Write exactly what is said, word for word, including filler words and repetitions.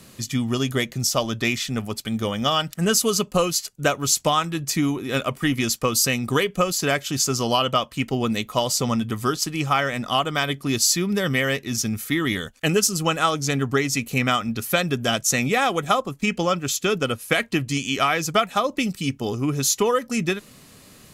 is do really great consolidation of what's been going on. And this was a post that responded to a previous post saying, great post. It actually says a lot about people when they call someone a diversity hire and automatically assume their merit is inferior. And this is when Alexander Brazy came out and defended that, saying, yeah, it would help if people understood that effective D E I is about helping people who historically didn't